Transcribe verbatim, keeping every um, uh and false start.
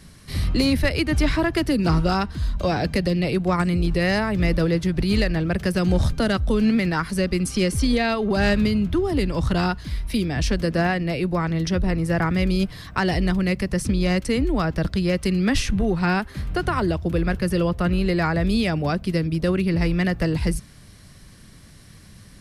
لفائدة حركة النهضة. وأكد النائب عن النداء عماد دولة جبريل أن المركز مخترق من أحزاب سياسية ومن دول أخرى، فيما شدد النائب عن الجبهة نزار عمامي على أن هناك تسميات وترقيات مشبوهة تتعلق بالمركز الوطني للإعلامية، مؤكدا بدوره الهيمنة الحزبية